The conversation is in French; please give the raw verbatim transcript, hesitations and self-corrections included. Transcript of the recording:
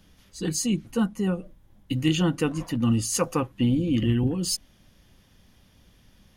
Celle-ci est, inter... est déjà interdite dans certains pays et les lois